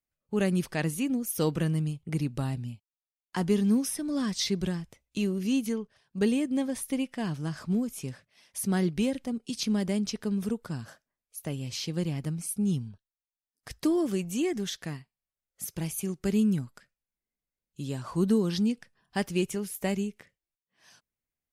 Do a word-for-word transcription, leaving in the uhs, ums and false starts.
уронив корзину с собранными грибами. Обернулся младший брат и увидел бледного старика в лохмотьях с мольбертом и чемоданчиком в руках, стоящего рядом с ним. «Кто вы, дедушка?» — спросил паренек. «Я художник», — ответил старик.